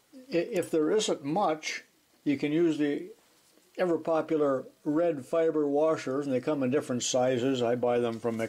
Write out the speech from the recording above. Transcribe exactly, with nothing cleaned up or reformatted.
if there isn't much, you can use the ever popular red fiber washers, and they come in different sizes. I buy them from